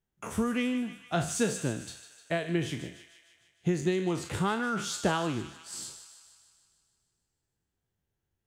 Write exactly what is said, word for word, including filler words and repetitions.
recruiting assistant at Michigan. His name was Connor Stalions.